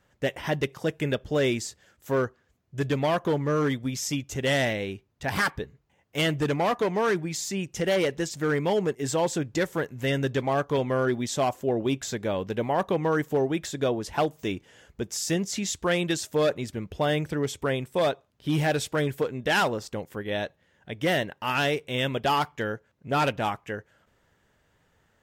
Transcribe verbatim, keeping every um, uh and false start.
that had to click into place for the DeMarco Murray we see today to happen. And the DeMarco Murray we see today at this very moment is also different than the DeMarco Murray we saw four weeks ago. The DeMarco Murray four weeks ago was healthy, but since he sprained his foot and he's been playing through a sprained foot, he had a sprained foot in Dallas, don't forget. Again, I am a doctor, not a doctor.